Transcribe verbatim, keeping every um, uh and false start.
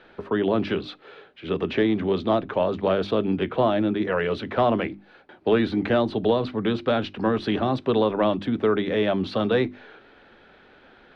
free lunches. She said the change was not caused by a sudden decline in the area's economy. Police in Council Bluffs were dispatched to Mercy Hospital at around two thirty a m Sunday.